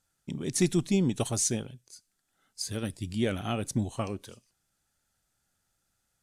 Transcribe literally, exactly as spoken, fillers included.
ציטוטים מתוך הסרט. הסרט הגיע לארץ מאוחר יותר.